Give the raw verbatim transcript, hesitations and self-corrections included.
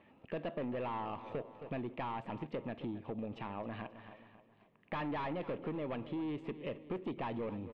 ก็จะเป็นเวลาหกนาฬิกาสามสิบเจ็ดนาทีหกโมงเช้านะฮะการย้ายเนี่ยเกิดขึ้นในวันที่สิบเอ็ดพฤศจิกายน